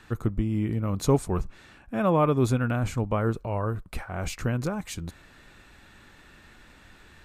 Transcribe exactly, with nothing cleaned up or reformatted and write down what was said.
It could be, you know, and so forth. And a lot of those international buyers are cash transactions.